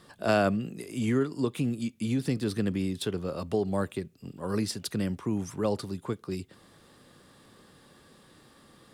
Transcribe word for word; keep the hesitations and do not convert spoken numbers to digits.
Um, you're looking, you, you think there's going to be sort of a, a bull market, or at least it's going to improve relatively quickly.